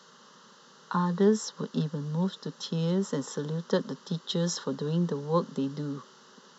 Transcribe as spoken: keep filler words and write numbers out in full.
Others were even moved to tears and saluted the teachers for doing the work they do